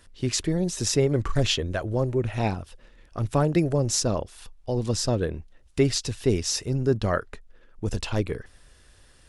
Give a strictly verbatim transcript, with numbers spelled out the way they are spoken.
he experienced the same impression that one would have on finding oneself, all of a sudden, face to face in the dark with a tiger.